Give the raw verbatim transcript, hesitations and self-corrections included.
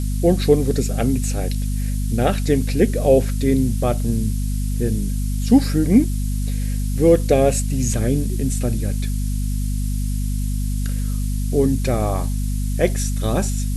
und schon wird es angezeigt. Nach dem Klick auf den Button Hinzufügen wird das Design installiert. Unter Extras